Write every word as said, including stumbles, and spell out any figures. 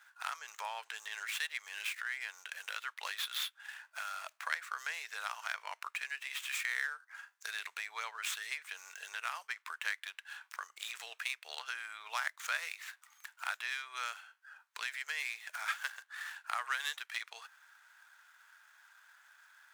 I'm involved in inner city ministry and, and other places. Uh, pray for me that I'll have opportunities to share, that it'll be well received, and, and that I'll be protected from evil people who lack faith. I do, uh, believe you me, I, I run into people